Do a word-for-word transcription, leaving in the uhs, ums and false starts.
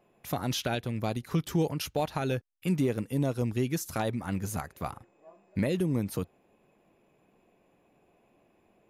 Veranstaltung war die Kultur- und Sporthalle, in deren Innerem reges Treiben angesagt war. Meldungen zur